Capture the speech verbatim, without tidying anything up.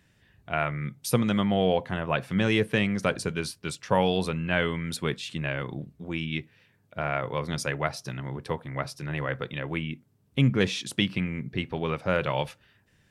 Um, some of them are more kind of like familiar things. Like, so there's there's trolls and gnomes, which, you know, we, uh, well, I was going to say Western, and we're talking Western anyway, but, you know, we English-speaking people will have heard of.